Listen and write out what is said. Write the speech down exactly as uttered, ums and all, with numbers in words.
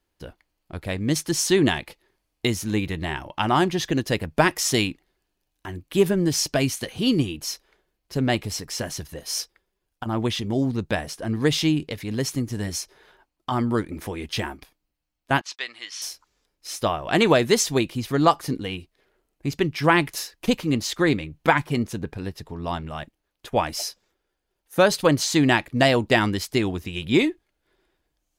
Okay, Mister Sunak is leader now, and I'm just going to take a back seat and give him the space that he needs to make a success of this. And I wish him all the best. And Rishi, if you're listening to this, I'm rooting for you, champ. That's been his style. Anyway, this week he's reluctantly, he's been dragged, kicking and screaming, back into the political limelight twice. First when Sunak nailed down this deal with the E U,